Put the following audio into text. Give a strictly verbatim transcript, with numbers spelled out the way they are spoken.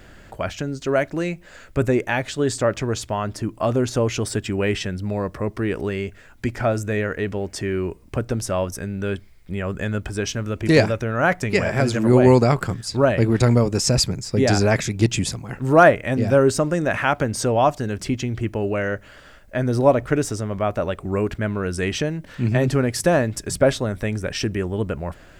questions directly, but they actually start to respond to other social situations more appropriately because they are able to put themselves in the you know, in the position of the people yeah. that they're interacting yeah, with. Yeah, it has real way. world outcomes. Right. Like we were talking about with assessments. Like, yeah. does it actually get you somewhere? Right. And yeah. there is something that happens so often of teaching people where, and there's a lot of criticism about that, like rote memorization. Mm-hmm. And to an extent, especially in things that should be a little bit more